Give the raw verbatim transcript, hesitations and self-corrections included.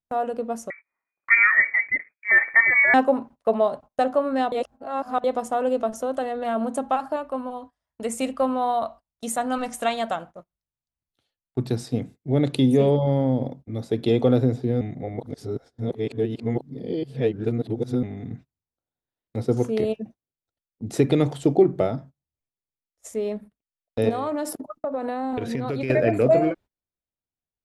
Todo lo que pasó. Me da como, como- tal como me había, había pasado lo que pasó, también me da mucha paja como decir como quizás no me extraña tanto. Pucha, sí. Bueno, es que Sí, yo no sé, quedé con la sensación como que se- no, que- que- como que, eh, ahí hablando de su casa, mm, no sé por qué. sí, Sé que no es su culpa, sí. No, no es su culpa para nada. pero No, siento yo que creo que el otro lado, fue.